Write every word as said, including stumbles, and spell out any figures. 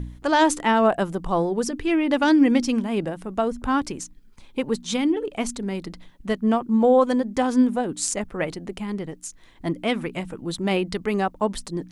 The last hour of the poll was a period of unremitting labour for both parties. It was generally estimated that not more than a dozen votes separated the candidates, and every effort was made to bring up obstinate